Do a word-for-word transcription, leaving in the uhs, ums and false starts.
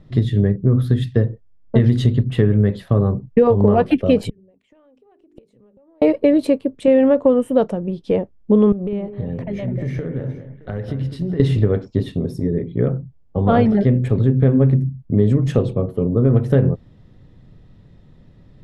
geçirmek mi yoksa işte evi Vakit, çekip çevirmek falan yok onlar vakit daha geçirmek. Şu anki vakit geçirmek ama ev, evi çekip çevirme konusu da tabii ki bunun bir yani çünkü kalemi. şöyle erkek için de eşiyle vakit geçirmesi gerekiyor. Ama erkek Aynen. hem çalışıp hem vakit mecbur çalışmak zorunda ve vakit ayırmak